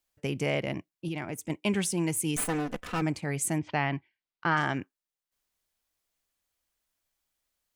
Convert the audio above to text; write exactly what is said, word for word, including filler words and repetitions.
they did. And, you know, it's been interesting to see some of the commentary since then. Um,